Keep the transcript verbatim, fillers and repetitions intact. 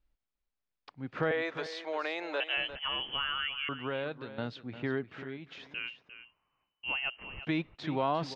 We pray this morning that word read, and as we hear it preached, speak to us